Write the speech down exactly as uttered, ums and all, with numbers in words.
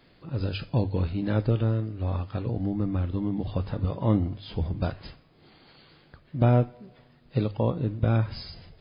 ازش آگاهی ندارن، لااقل عموم مردم مخاطب آن صحبت. بعد القاء بحث